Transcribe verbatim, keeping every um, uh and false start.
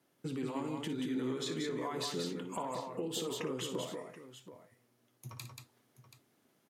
belonging to the University of Iceland are also close by.